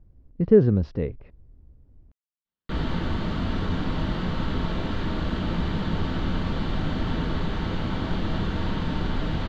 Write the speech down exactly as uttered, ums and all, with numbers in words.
It is a mistake.